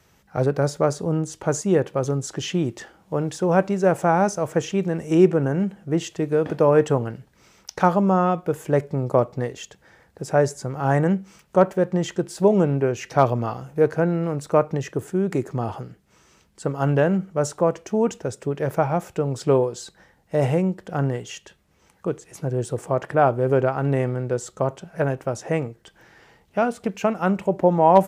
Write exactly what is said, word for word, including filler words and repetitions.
Also das, was uns passiert, was uns geschieht. Und so hat dieser Vers auf verschiedenen Ebenen wichtige Bedeutungen. Karma beflecken Gott nicht. Das heißt zum einen, Gott wird nicht gezwungen durch Karma. Wir können uns Gott nicht gefügig machen. Zum anderen, was Gott tut, das tut er verhaftungslos. Er hängt an nichts. Gut, ist natürlich sofort klar, wer würde annehmen, dass Gott an etwas hängt? Ja, es gibt schon Anthropomorphen,